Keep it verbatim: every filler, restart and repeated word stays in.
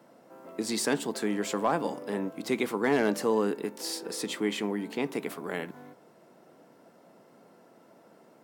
is essential to your survival, and you take it for granted until it's a situation where you can't take it for granted.